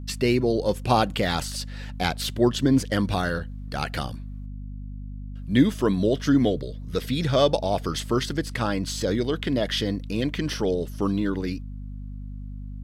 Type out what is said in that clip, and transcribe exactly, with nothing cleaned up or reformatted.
stable of podcasts at sportsmans empire dot com. New from Moultrie Mobile, the Feed Hub offers first-of-its-kind cellular connection and control for nearly